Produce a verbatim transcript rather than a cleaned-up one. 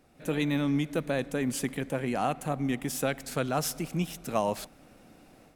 Mitarbeiterinnen und Mitarbeiter im Sekretariat haben mir gesagt, verlass dich nicht drauf.